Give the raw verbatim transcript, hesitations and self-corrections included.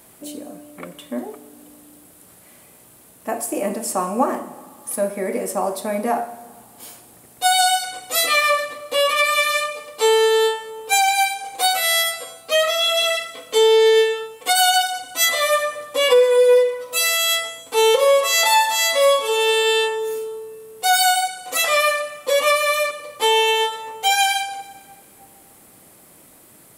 Gio, your turn. That's the end of song one. So here it is all joined up.